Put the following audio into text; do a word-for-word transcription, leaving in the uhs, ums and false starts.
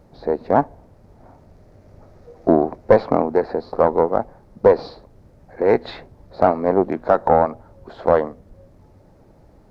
Sreća u pesme u deset slogova, bez reči, samo melodiju kako on u svojim